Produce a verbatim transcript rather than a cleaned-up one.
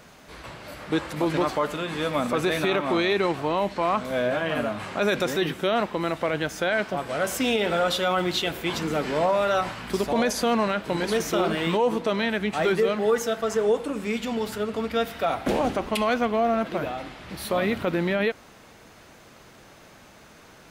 Bater na porta do dia, mano. Fazer treinar, feira mano. Com ele, ovão, pá. É, era. Mas aí, tá se dedicando, comendo a paradinha certa? Agora sim, agora vai chegar uma marmitinha fitness agora. Tudo só... começando, né? Começo começando, hein? Novo também, né? vinte e dois anos. Aí depois anos. Você vai fazer outro vídeo mostrando como que vai ficar. Pô, tá com nós agora, né, pai? Obrigado. Isso aí, academia aí.